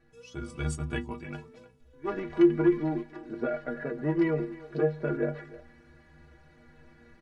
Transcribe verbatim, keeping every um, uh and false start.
šezdesete godine. Veliku brigu za akademiju predstavlja